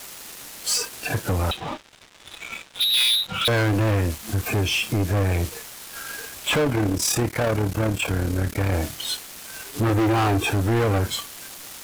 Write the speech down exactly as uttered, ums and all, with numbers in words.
Take a look. Serenade, the fish evade. Children seek out adventure in their games, moving on to real exploration.